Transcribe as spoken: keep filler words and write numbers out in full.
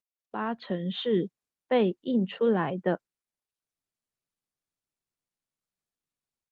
八成是被印出来的。